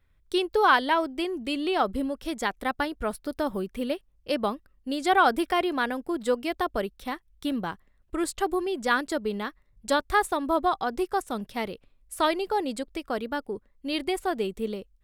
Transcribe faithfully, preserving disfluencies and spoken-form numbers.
କିନ୍ତୁ ଆଲାଉଦ୍ଦିନ୍ ଦିଲ୍ଲୀ ଅଭିମୁଖେ ଯାତ୍ରା ପାଇଁ ପ୍ରସ୍ତୁତ ହୋଇଥିଲେ ଏବଂ ନିଜର ଅଧିକାରୀମାନଙ୍କୁ ଯୋଗ୍ୟତା ପରୀକ୍ଷା କିମ୍ବା ପୃଷ୍ଠଭୂମି ଯାଞ୍ଚ ବିନା ଯଥାସମ୍ଭବ ଅଧିକ ସଂଖ୍ୟାରେ ସୈନିକ ନିଯୁକ୍ତି କରିବାକୁ ନିର୍ଦ୍ଦେଶ ଦେଇଥିଲେ ।